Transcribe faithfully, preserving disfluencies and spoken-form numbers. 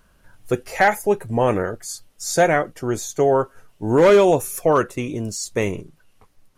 The Catholic monarchs set out to restore royal authority in Spain.